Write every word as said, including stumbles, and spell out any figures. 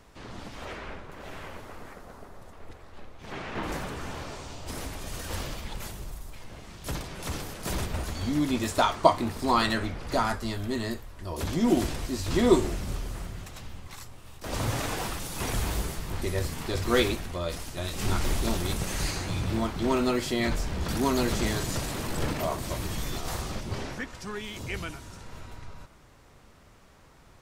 You need to stop fucking flying every goddamn minute. No, you. It's you. Okay, that's that's great, but that's not gonna kill me. You, you want you want another chance? You want another chance? Oh fuck. Victory imminent.